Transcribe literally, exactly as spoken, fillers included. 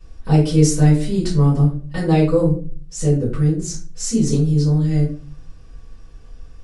"I kiss thy feet, mother, and I go," said the prince, seizing his own head.